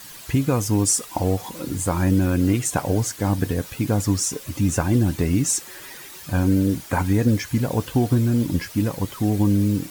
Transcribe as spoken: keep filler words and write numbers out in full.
Pegasus auch seine nächste Ausgabe der Pegasus Designer Days. Ähm, da werden Spieleautorinnen und Spieleautoren